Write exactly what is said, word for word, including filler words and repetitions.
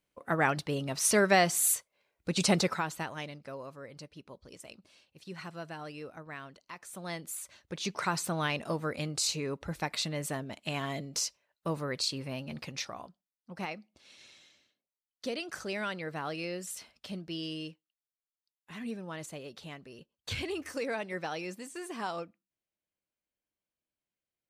around being of service, but you tend to cross that line and go over into people pleasing. If you have a value around excellence, but you cross the line over into perfectionism and overachieving and control. Okay. Getting clear on your values can be, I don't even want to say it can be, getting clear on your values. This is how